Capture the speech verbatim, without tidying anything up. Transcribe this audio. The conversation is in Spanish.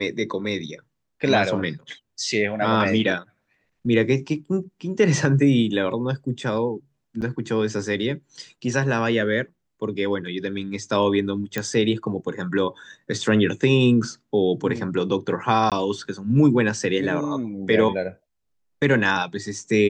de comedia, más o Claro, menos. sí, es una Ah, comedia. mira, mira, qué, qué, qué interesante y la verdad no he escuchado, no he escuchado de esa serie. Quizás la vaya a ver, porque bueno, yo también he estado viendo muchas series como por ejemplo Stranger Things o por Mm, ejemplo Doctor House, que son muy buenas series, la verdad. mm, ya, Pero, claro. pero nada, pues este...